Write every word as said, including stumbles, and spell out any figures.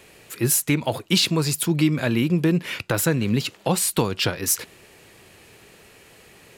ist, dem auch ich, muss ich zugeben, erlegen bin, dass er nämlich Ostdeutscher ist.